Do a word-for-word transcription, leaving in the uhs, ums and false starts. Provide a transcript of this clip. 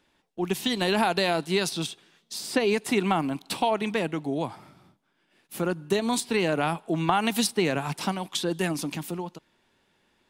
Och det fina i det här är att Jesus säger till mannen, ta din bädd och gå. För att demonstrera och manifestera att han också är den som kan förlåta.